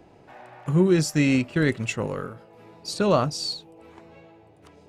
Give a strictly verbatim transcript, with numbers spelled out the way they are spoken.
Who is the Kyria controller? Still us.